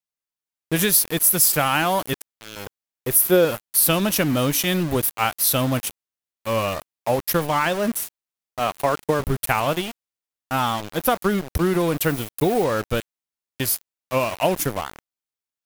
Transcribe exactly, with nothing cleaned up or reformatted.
They're just, it's the style, it's the, it's the, so much emotion with uh, so much uh, ultra-violence, uh, hardcore brutality. Um, it's not br- brutal in terms of gore, but just uh, ultra-violent.